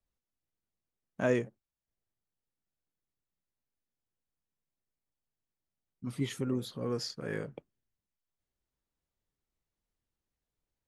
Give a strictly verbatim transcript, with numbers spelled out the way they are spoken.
ايوه. مفيش فلوس خلاص، ايوه.